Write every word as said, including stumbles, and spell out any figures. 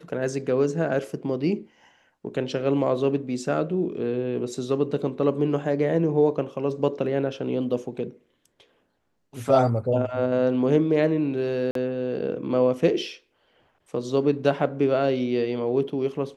كان عايز يتجوزها، عرفت ماضيه وكان شغال مع ضابط بيساعده. آه، بس الضابط ده كان طلب منه حاجة يعني، وهو كان خلاص بطل يعني عشان ينضف وكده. فاهمك اه. فالمهم يعني ان آه، ما وافقش. فالضابط ده حب بقى ي- يموته ويخلص